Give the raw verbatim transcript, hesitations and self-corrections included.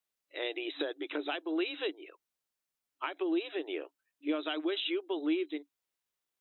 And he said, because I believe in you. I believe in you. He goes, I wish you believed in